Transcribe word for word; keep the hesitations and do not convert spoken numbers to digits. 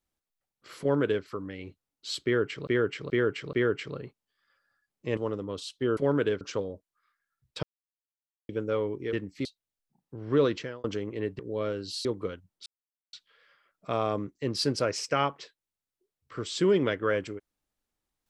formative for me spiritually, spiritually, spiritually, spiritually, and one of the most spiritual, formative, even though it didn't feel really challenging and it was feel good. Um, and since I stopped pursuing my graduate